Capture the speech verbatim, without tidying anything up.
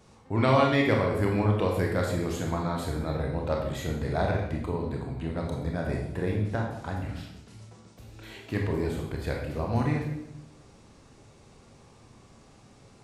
Unavani, que apareció muerto hace casi dos semanas en una remota prisión del Ártico, donde cumplió una condena de treinta años. ¿Quién podía sospechar que iba a morir?